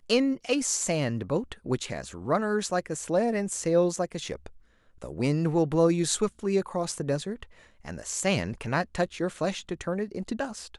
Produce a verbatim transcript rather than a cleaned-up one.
In a sand boat, which has runners like a sled and sails like a ship, the wind will blow you swiftly across the desert, and the sand cannot touch your flesh to turn it into dust.